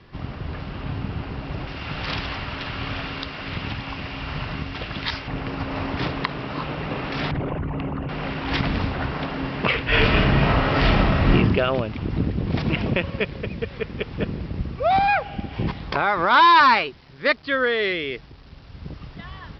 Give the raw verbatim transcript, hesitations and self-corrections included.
He's going. All right, victory.